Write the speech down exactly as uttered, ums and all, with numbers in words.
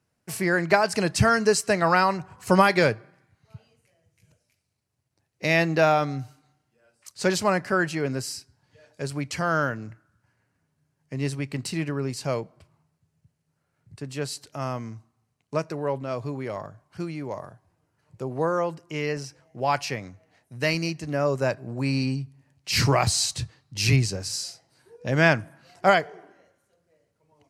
fear, and God's going to turn this thing around for my good. And um, so I just want to encourage you in this as we turn and as we continue to release hope, to just um, let the world know who we are, who you are. The world is watching. They need to know that we trust Jesus. Amen. All right.